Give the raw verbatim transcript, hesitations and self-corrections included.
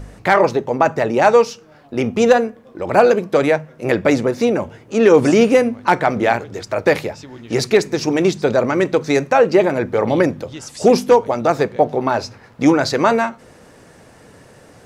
Carros de combate aliados le impidan lograr la victoria en el país vecino y le obliguen a cambiar de estrategia. Y es que este suministro de armamento occidental llega en el peor momento, justo cuando hace poco más de una semana